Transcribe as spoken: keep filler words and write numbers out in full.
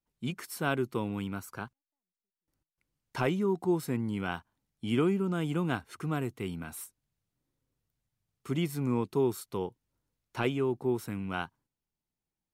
いくつあると思いますか？太陽光線にはいろいろな色が含まれています。プリズムを通すと太陽光線は